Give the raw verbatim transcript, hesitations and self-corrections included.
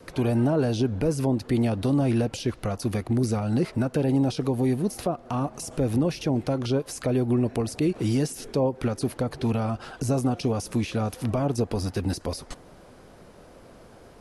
które należy bez wątpienia do najlepszych placówek muzealnych na terenie naszego województwa, a z pewnością także w skali ogólnopolskiej jest to placówka, która zaznaczyła swój ślad w bardzo pozytywny sposób.